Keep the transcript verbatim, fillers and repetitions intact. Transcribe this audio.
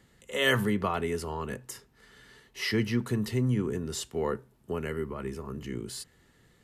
Everybody is on it. Should you continue in the sport when everybody's on juice?